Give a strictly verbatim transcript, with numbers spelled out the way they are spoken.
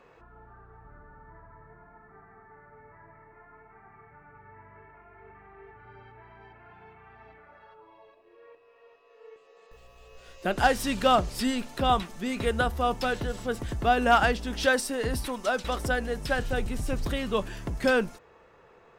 Dann Eisiger, sie kam wegen der verpeilten Frist, weil er ein Stück Scheiße ist und einfach seine Zeit vergisst, selbst reden könnt.